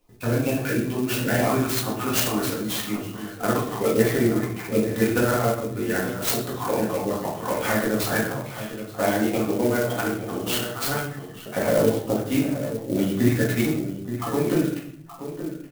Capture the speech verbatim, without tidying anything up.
كمان ممكن دول مش معايا قوي بس ربنا يستر ما يسألنيش فيهم. انا كنت ببقى داخل التدريب ده كنت يعني ست قرارات او اربع قرارات حاجه كده ساعتها، فيعني الموضوع ده يعني كنت مثلا والترتيب ويديلي تكريم كنت